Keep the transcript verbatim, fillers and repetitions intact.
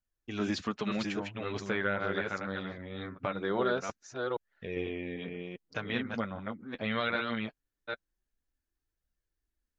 y los disfruto Los mucho. disfruto Me gusta mucho, ir a me gustaría relajarme sacarme en un par de horas. cero. Eh, también, bueno, no- a mí me agrada mi-